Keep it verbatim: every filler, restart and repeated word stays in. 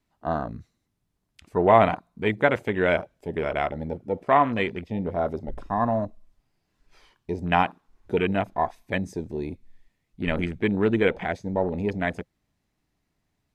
um, for a while now. They've got to figure out figure that out. I mean, the, the problem they, they continue to have is McConnell is not good enough offensively. You know, he's been really good at passing the ball, but when he has nights like